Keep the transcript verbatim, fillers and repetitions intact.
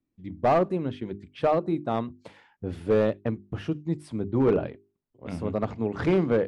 דיברתי עם נשים ותקשרתי איתם, והם פשוט נצמדו אליי. זאת אומרת, אנחנו הולכים